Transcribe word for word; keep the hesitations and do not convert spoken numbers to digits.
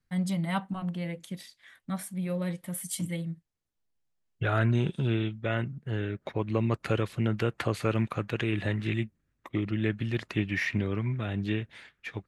Bence ne yapmam gerekir? Nasıl bir yol haritası çizeyim? Yani e, ben e, kodlama tarafını da tasarım kadar eğlenceli görülebilir diye düşünüyorum. Bence çok